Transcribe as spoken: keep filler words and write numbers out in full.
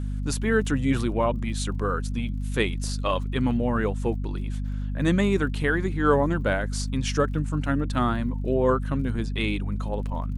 The spirits are usually wild beasts or birds, the fates of immemorial folk belief, and they may either carry the hero on their backs, instruct him from time to time, or come to his aid when called upon.